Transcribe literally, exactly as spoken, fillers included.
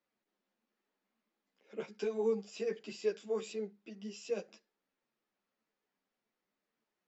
ротеон семьдесят восемь пятьдесят